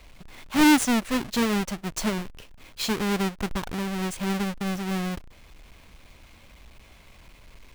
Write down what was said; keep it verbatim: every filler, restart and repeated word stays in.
"Handsome fruit giant of the Turk," she ordered the butler who was handing things around.